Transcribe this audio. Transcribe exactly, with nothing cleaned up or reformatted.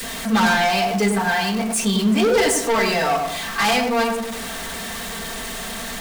my design team videos for you. I am going to